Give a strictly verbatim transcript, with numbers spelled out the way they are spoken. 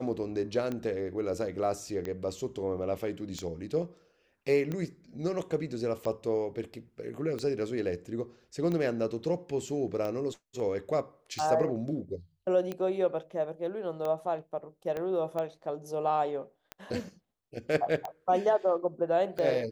tondeggiante, quella sai classica che va sotto come me la fai tu di solito. E lui non ho capito se l'ha fatto perché, perché lui ha usato il rasoio elettrico. Secondo me è andato troppo sopra, non lo so, e qua ci sta proprio Eh, un buco. Te lo dico io perché, perché lui non doveva fare il parrucchiere, lui doveva fare il calzolaio. Ha ha sbagliato completamente. Eh,